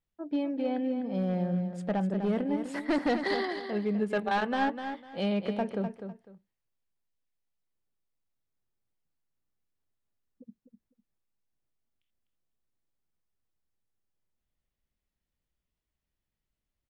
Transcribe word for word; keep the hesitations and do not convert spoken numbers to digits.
Bien, bien, em, esperando el viernes, el fin de semana. Eh, ¿qué tal tú?